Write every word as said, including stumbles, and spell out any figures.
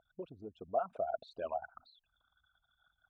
"What is there to laugh at?" Stella asked.